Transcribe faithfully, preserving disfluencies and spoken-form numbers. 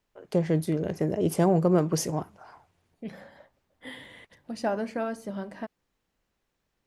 电视剧了。现在以前我根本不喜欢的。我小的时候喜欢看。